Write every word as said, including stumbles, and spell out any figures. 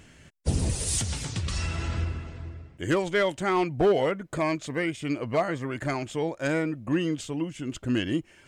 The Hillsdale Town Board, Conservation Advisory Council, and Green Solutions Committee